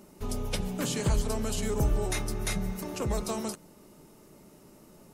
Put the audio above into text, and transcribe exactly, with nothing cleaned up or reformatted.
ماشي حشرة ماشي روبو.